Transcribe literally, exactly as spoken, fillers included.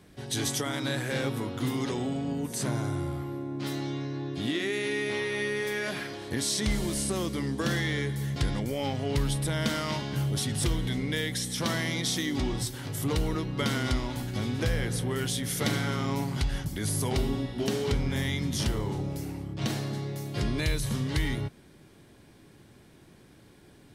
just trying to have a good old time. Yeah, and she was southern bred in a one-horse town. When she took the next train, she was Florida bound, and that's where she found this old boy named Joe. And as for me,